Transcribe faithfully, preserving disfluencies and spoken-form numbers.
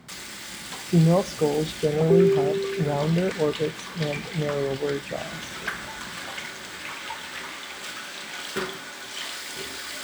Female skulls generally have rounder orbits and narrower jaws.